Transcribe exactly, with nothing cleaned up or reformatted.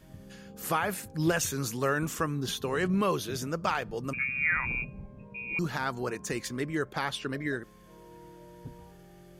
Five lessons learned from the story of Moses in the Bible. You have what it takes. And maybe you're a pastor, maybe you're